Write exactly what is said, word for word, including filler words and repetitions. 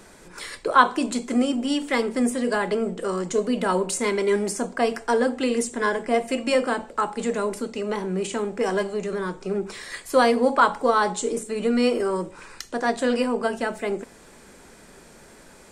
तो आपके जितने भी फ्रैंकफिन से रिगार्डिंग जो भी डाउट्स हैं, मैंने उन सब का एक अलग प्लेलिस्ट बना रखा है। फिर भी अगर आप, आपकी जो डाउट्स होती है मैं हमेशा उन पे अलग वीडियो बनाती हूँ। सो आई होप आपको आज इस वीडियो में पता चल गया होगा कि आप फ्रैंकफिन